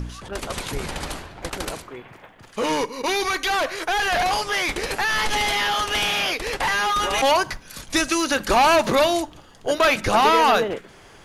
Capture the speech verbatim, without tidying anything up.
Let's upgrade. Let's upgrade. Oh, oh my god! Adam, help me! Adam, help me! Help me! Fuck! This dude's a god, bro! Oh my god!